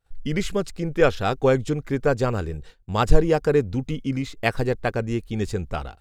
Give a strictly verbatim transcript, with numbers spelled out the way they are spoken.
ইলিশ মাছ কিনতে আসা কয়েকজন ক্রেতা জানালেন, মাঝারি আকারের দু'টি ইলিশ এক হাজার টাকা দিয়ে কিনেছেন তাঁরা